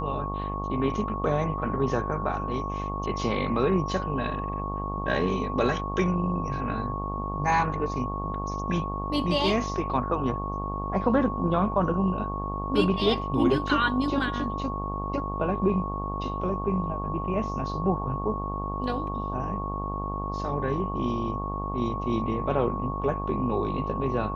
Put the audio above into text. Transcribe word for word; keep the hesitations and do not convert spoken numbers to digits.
rồi, thì mới thích Big Bang, còn bây giờ các bạn ấy trẻ trẻ mới thì chắc là đấy Blackpink hay là nam thì có gì, B, bê tê ét bê tê ét thì còn không nhỉ, anh không biết được nhóm còn được không nữa. Rồi bê tê ét bê tê ét nổi hình lên như trước còn nhưng trước mà trước trước trước Blackpink, trước Blackpink là bê tê ét là số một của Hàn Quốc đúng. Đấy, sau đấy thì thì thì để bắt đầu Blackpink nổi đến tận bây giờ.